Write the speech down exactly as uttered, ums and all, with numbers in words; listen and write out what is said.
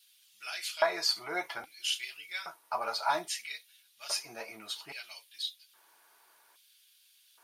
Bleifreies Löten ist schwieriger, aber das einzige, was in der Industrie erlaubt ist.